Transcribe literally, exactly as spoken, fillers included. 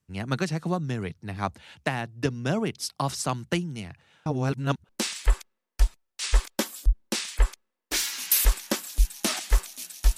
เงี้ยมันก็ใช้คำว่า merit นะครับแต่ the merits of something เนี่ยเอาไว้นำ